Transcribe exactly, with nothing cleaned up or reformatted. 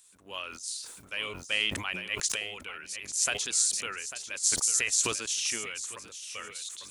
was, they obeyed my next orders in such a spirit that success was assured from the first.